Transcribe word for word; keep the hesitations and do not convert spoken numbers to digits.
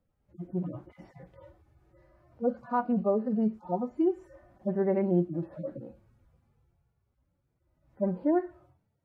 Let's move on to search. Let's copy both of these policies, because we're going to need them shortly. From here,